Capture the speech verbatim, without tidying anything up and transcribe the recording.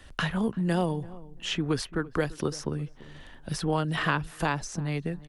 I don't know, she whispered breathlessly, as one half fascinated,